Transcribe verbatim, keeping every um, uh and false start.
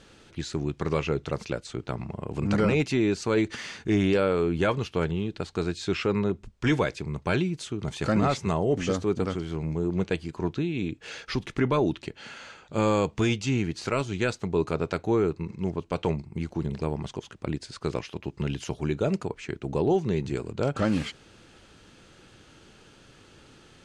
записывают, продолжают трансляцию там в интернете да. своих, и явно, что они, так сказать, совершенно плевать им на полицию, на всех Конечно. Нас, на общество, да, это, да. Мы, мы такие крутые, шутки-прибаутки. По идее, ведь сразу ясно было, когда такое, ну вот потом Якунин, глава московской полиции, сказал, что тут налицо хулиганка, вообще это уголовное дело, да? Конечно.